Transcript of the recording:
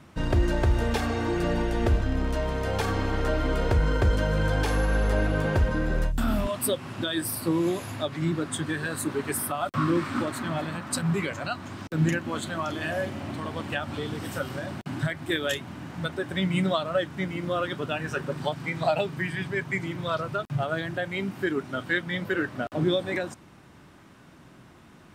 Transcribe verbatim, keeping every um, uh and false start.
What's up guys? तो अभी बज चुके हैं सुबह के साथ। हम लोग पहुँचने वाले हैं चंडीगढ़, है ना। चंडीगढ़ पहुँचने वाले हैं, थोड़ा बहुत कैब ले लेके चल रहे हैं। थक के भाई, मैं तो इतनी नींद मारा ना, इतनी नींद मारा कि बता नहीं सकता। बहुत नींद मारा, बीच बीच में इतनी नींद मारा था। आधा घंटा नींद, फिर उठना, फिर नींद, फिर उठना। अभी और मेरे ख्याल